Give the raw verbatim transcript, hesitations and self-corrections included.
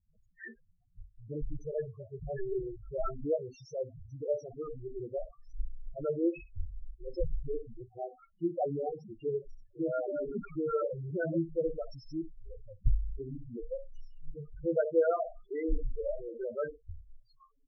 Donc, il serait complètement un lien, mais si ça digresse un peu, vous voulez le voir. À ma gauche, la chose qui est totalement, c'est que il y a un ministère artistique, c'est lui qui le fait. Créateur et la bonne.